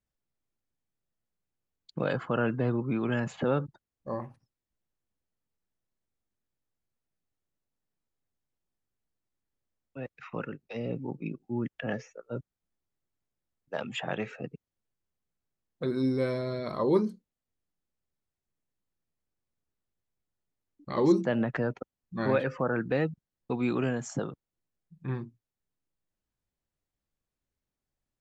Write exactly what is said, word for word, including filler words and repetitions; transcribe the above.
واقف ورا الباب وبيقول أنا السبب. اه. واقف ورا الباب وبيقول أنا السبب. لا مش عارفها دي. ال- اقول اقول استنى كده طب. ماشي. واقف ورا الباب وبيقول أنا السبب. مم.